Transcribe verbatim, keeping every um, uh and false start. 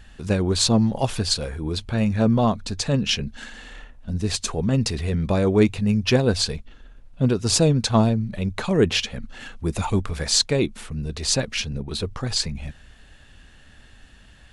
There was some officer who was paying her marked attention, and this tormented him by awakening jealousy, and at the same time encouraged him with the hope of escape from the deception that was oppressing him.